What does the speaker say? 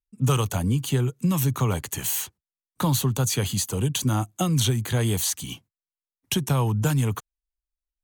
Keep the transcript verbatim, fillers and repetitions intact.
Dorota Nikiel, Nowy Kolektyw. Konsultacja historyczna Andrzej Krajewski. Czytał Daniel